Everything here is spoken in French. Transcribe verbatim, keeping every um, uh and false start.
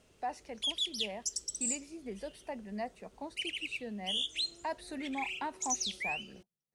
parce qu'elle considère qu'il existe des obstacles de nature constitutionnelle absolument infranchissables.